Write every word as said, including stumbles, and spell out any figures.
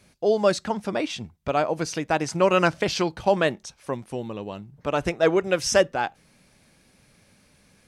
almost confirmation. But I, obviously that is not an official comment from Formula One. But I think they wouldn't have said that